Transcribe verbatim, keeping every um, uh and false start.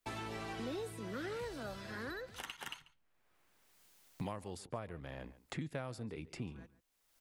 Miz Marvel, huh? Marvel Spider-Man two thousand eighteen.